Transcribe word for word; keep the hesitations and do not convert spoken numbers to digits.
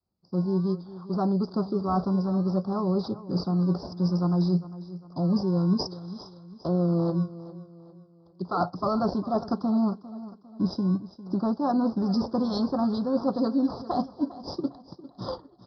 Inclusive, os amigos que eu fiz lá são meus amigos até hoje. Eu sou amiga dessas pessoas há mais de onze anos. É... E falando assim, parece que eu tenho, enfim, cinquenta anos de experiência na vida, eu só tenho vinte e sete.